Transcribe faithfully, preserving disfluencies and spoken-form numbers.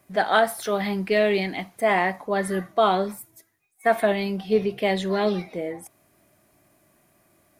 The Austro-Hungarian attack was repulsed, suffering heavy casualties.